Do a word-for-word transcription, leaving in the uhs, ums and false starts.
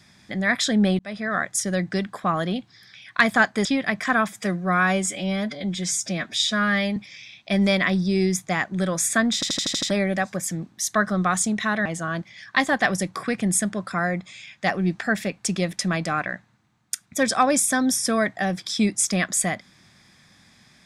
and they're actually made by Hero Arts, so they're good quality. I thought this cute. I cut off the rise and and just stamped shine, and then I used that little sunshine, layered it up with some sparkle embossing powder on. I thought that was a quick and simple card that would be perfect to give to my daughter. So there's always some sort of cute stamp set